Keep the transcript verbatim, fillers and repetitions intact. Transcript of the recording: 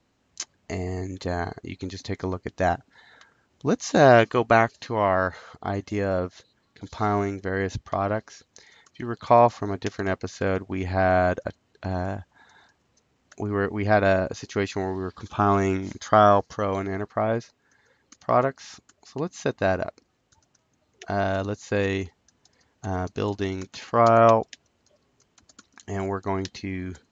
and uh, you can just take a look at that. Let's uh, go back to our idea of compiling various products. If you recall from a different episode, we had a, uh, we were we had a situation where we were compiling trial, pro, and enterprise products. So let's set that up. Uh, let's say uh, building trial, and we're going to